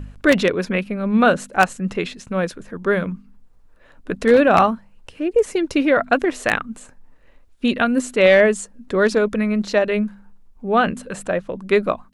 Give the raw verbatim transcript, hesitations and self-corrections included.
Bridget was making a most ostentatious noise with her broom. But through it all, Katy seemed to hear other sounds. Feet on the stairs, doors opening and shutting, once a stifled giggle.